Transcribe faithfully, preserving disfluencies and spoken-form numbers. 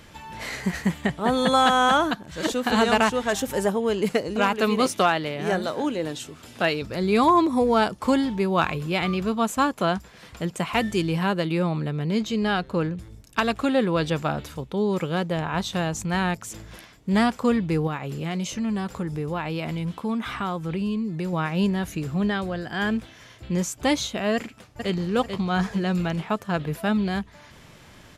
الله شوف اليوم شو شوف اذا هو راح تنبسطوا عليه. يلا قولي لنشوف. طيب اليوم هو كل بوعي، يعني ببساطة التحدي لهذا اليوم لما نجي ناكل على كل الوجبات، فطور غدا عشاء سناكس، ناكل بوعي. يعني شنو ناكل بوعي؟ يعني نكون حاضرين بوعينا في هنا والآن، نستشعر اللقمة لما نحطها بفمنا،